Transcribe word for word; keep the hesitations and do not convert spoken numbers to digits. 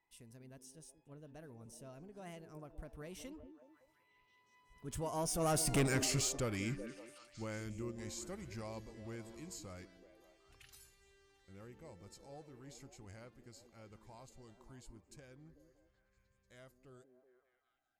I mean, that's just one of the better ones. So I'm going to go ahead and unlock preparation, which will also allow us to get an extra study when doing a study job with Insight. And there you go. That's all the research that we have, because uh, the cost will increase with ten after